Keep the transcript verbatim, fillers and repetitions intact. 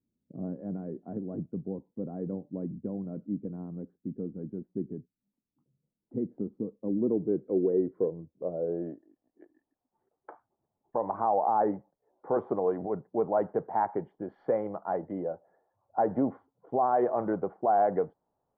Uh, and I, I like the book, but I don't like donut economics because I just think it takes us a, a little bit away from uh, from how I personally would, would like to package this same idea. I do fly under the flag of